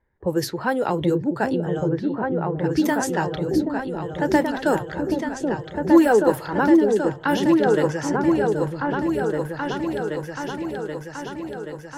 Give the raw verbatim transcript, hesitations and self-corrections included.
Po wysłuchaniu audiobooka i melodii kapitan statku, tata Wiktorka, bujał go w hamaku, aż Wiktorek zasypiał.